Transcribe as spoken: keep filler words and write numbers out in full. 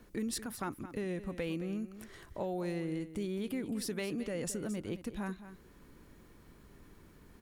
ønsker frem øh, på banen. Og øh, det er ikke usædvanligt, at jeg sidder med et ægtepar,